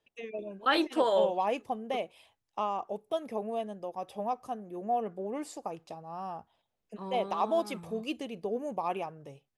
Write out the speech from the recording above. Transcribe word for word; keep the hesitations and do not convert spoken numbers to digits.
사실 어, 와이퍼. 와이퍼인데, 아, 어떤 경우에는 너가 정확한 용어를 모를 수가 있잖아. 근데 나머지 아, 보기들이 너무 말이 안 돼.